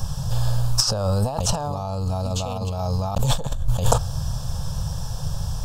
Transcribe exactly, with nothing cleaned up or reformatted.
So that's how la la la la la la.